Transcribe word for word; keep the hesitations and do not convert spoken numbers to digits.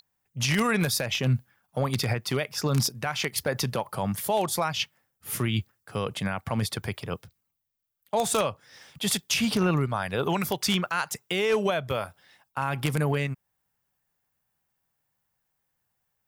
During the session, I want you to head to excellence-expected.com forward slash free coaching. And I promise to pick it up. Also, just a cheeky little reminder that the wonderful team at Aweber are giving away